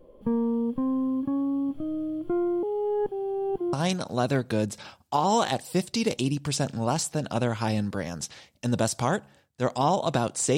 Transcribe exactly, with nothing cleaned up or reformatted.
Fine leather goods, all at fifty to eighty percent less than other high-end brands. And the best part? They're all about safe